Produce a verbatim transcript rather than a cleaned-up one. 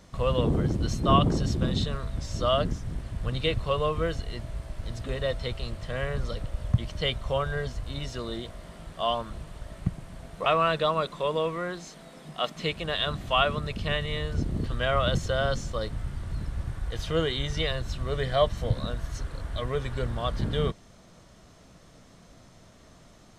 Coilovers. The stock suspension sucks. When you get coilovers, it it's good at taking turns. Like you can take corners easily. Um, right when I got my coilovers, I've taken an M five on the Canyons, Camaro S S. Like it's really easy and it's really helpful, and it's a really good mod to do.